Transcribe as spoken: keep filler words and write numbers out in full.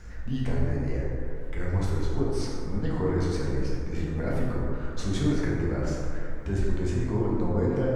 Dita Media, creamos spots, manejo de redes sociales, diseño gráfico, soluciones creativas, tres cinco cinco noventa